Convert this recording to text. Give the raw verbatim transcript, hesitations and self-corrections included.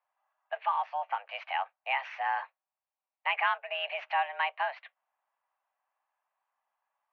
The fossil thumped his tail. Yes, sir. I can't believe he stolen my post.